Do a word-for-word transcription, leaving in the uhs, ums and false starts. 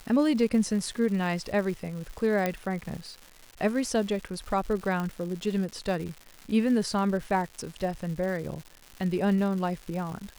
Emily Dickinson scrutinized everything with clear-eyed frankness. Every subject was proper ground for legitimate study, even the somber facts of death and burial, and the unknown life beyond.